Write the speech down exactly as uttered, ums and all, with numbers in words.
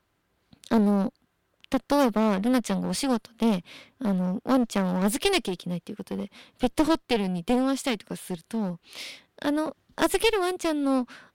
あの、例えば、ルナちゃんがお仕事で、あの、ワンちゃんを預けなきゃいけないっていうことで、ペットホテルに電話したりとかすると、あの、預けるワンちゃんの